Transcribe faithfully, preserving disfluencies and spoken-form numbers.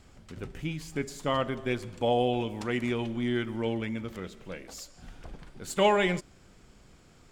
with the piece that started this ball of radio weird rolling in the first place. The story and